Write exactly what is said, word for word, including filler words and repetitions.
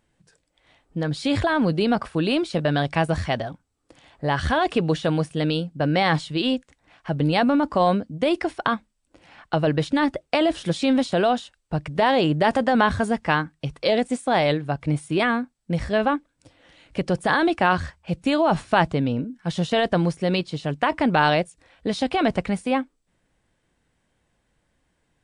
נמשיך לעמודים הכפולים שבמרכז החדר. לאחר הכיבוש המוסלמי במאה השביעית, הבנייה במקום די קפאה. אבל בשנת אלף שלושים ושלוש פקדה רעידת אדמה חזקה את ארץ ישראל והכנסייה נחרבה. כתוצאה מכך התירו הפאטמים, השושלת המוסלמית ששלטה כאן בארץ, לשקם את הכנסייה.